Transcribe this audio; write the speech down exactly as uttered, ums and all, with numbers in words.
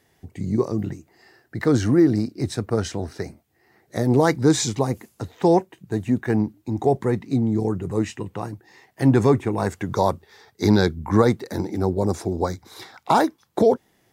to you only, because really it's a personal thing. And like this is like a thought that you can incorporate in your devotional time and devote your life to God in a great and in a wonderful way. I caught